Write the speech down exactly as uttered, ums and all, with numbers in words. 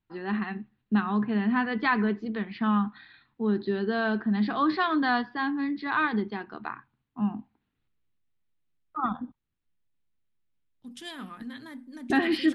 我觉得还蛮 OK 的，它的价格基本上我觉得可能是欧尚的三分之二的价格吧。嗯嗯，哦，这样啊，那那那真的但是非常